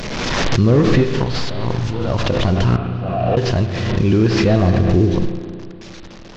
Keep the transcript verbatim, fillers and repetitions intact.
Murphy Foster wurde auf der Plantage seiner Eltern in Louisiana geboren.